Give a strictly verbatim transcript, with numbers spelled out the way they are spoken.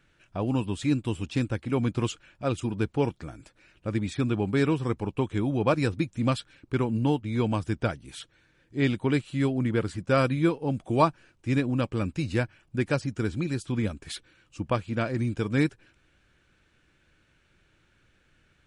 a unos doscientos ochenta kilómetros al sur de Portland. La división de bomberos reportó que hubo varias víctimas, pero no dio más detalles. El colegio universitario Umpqua tiene una plantilla de casi tres mil estudiantes. Su página en Internet